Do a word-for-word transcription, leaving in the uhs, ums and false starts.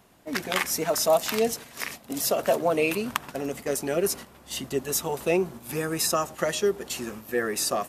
There you go. See how soft she is? And you saw at that one eighty. I don't know if you guys noticed. She did this whole thing. Very soft pressure, but she's a very soft